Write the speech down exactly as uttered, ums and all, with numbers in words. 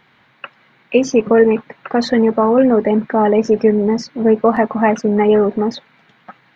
Esikolmik kas on juba olnud M K-l esikümnes või kohe-kohe sinna jõudmas.